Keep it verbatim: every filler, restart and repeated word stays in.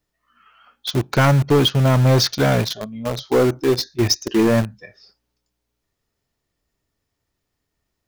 Su canto es una mezcla de sonidos fuertes y estridentes.